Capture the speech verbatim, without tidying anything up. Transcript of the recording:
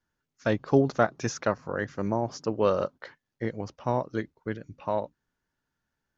They called that discovery the master work; it was part liquid and part...